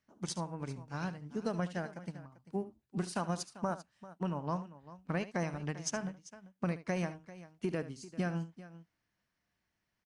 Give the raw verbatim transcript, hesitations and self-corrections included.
bersama pemerintah dan juga masyarakat yang mampu bersama-sama menolong mereka yang ada di sana, mereka yang tidak bisa, yang